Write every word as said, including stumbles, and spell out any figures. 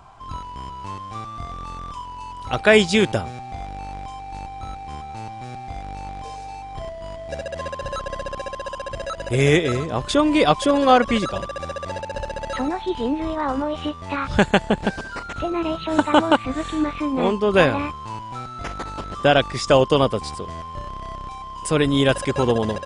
赤い絨毯。えー、えー、アクションゲー、アクション アールピージー か。その日人類は思い知った。ってナレーションがもうすぐ来ますね。ほんとだよ。堕落した大人たちと、それにイラつく子供の。